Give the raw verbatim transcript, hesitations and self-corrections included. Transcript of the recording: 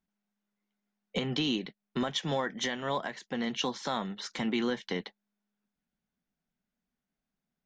Indeed, much more general exponential sums can be lifted.